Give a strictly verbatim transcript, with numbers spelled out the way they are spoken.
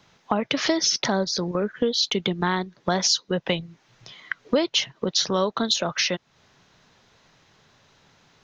Artifice tells the workers to demand less whipping, which would slow construction.